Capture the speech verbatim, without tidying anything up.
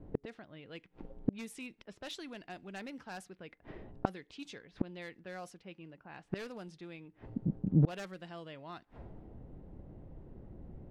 differently. Like you see, especially when uh, when I'm in class with like other teachers, when they're they're also taking the class, they're the ones doing whatever the hell they want.